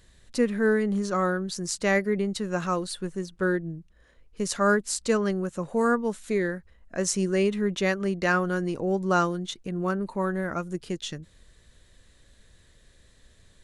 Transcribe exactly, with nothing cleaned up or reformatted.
lifted her in his arms and staggered into the house with his burden, his heart stilling with a horrible fear as he laid her gently down on the old lounge in one corner of the kitchen.